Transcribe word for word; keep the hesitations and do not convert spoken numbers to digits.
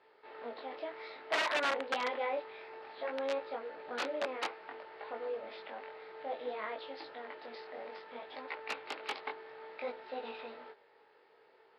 Okay, okay. But um, yeah, guys. So I'm gonna tell. I'm gonna probably restart. But yeah, I just uh, just got this patch off. Good citizen.